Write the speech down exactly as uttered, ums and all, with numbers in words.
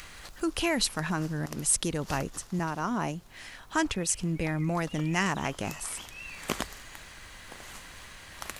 Who cares for hunger and mosquito bites? Not I. Hunters can bear more than that, I guess.